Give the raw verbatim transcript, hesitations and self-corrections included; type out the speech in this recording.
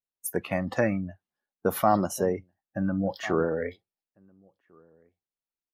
the canteen, the pharmacy, and the mortuary.